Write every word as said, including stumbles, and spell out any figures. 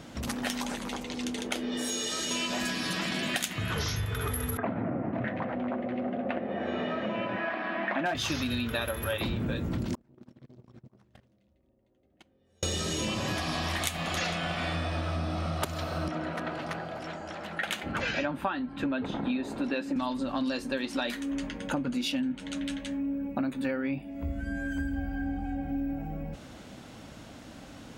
I know I should be doing that already, but... I don't find too much use to decimals unless there is like competition on a category.